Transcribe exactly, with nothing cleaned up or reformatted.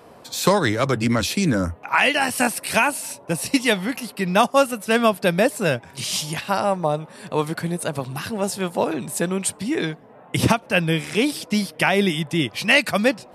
Sorry, aber die Maschine... Alter, ist das krass. Das sieht ja wirklich genau aus, als wären wir auf der Messe. Ja, Mann. Aber wir können jetzt einfach machen, was wir wollen. Ist ja nur ein Spiel. Ich hab da eine richtig geile Idee. Schnell, komm mit.